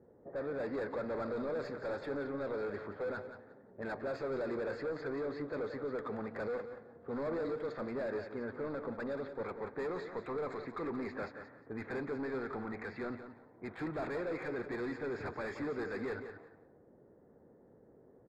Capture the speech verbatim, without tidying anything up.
La tarde de ayer, cuando abandonó las instalaciones de una radiodifusora, en la Plaza de la Liberación se dieron cita a los hijos del comunicador, su novia y otros familiares, quienes fueron acompañados por reporteros, fotógrafos y columnistas de diferentes medios de comunicación. Itzul Barrera, hija del periodista desaparecido desde ayer,